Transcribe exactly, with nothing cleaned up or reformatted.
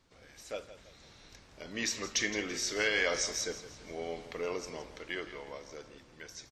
Sad, mi smo činili sve, ja sam se u ovom prelaznom periodu, ova zadnjih mjesec